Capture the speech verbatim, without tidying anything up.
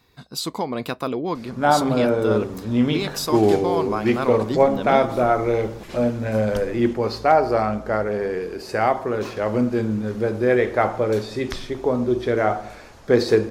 så kommer en katalog N-am som heter Leksaker, barnvagnar och viner. Dar în ipostaza în care se află și având în vedere că a părăsit și conducerea P S